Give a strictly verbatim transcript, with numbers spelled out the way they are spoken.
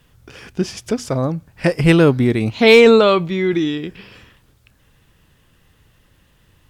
Does she still sell them? H- Halo Beauty. Halo Beauty.